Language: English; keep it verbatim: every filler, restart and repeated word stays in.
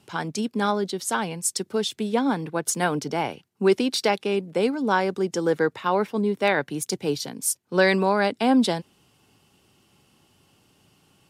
upon deep knowledge of science to push beyond what's known today. With each decade, they reliably deliver powerful new therapies to patients. Learn more at Amgen.